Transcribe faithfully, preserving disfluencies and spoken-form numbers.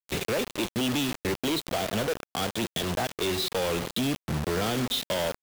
right? It will be replaced by another artery, and that is called deep branch of